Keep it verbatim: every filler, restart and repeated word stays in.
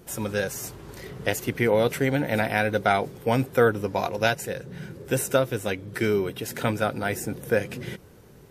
some of this S T P oil treatment, and I added about one third of the bottle. That's it. This stuff is like goo. It just comes out nice and thick.